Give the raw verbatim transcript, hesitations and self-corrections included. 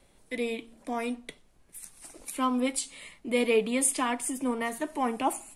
point from which their radius starts is known as the point of